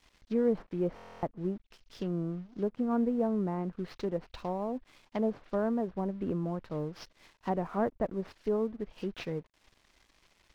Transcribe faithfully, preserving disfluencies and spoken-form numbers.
Eurystheus, that weak king, looking on the young man who stood as tall and as firm as one of the immortals, had a heart that was filled with hatred.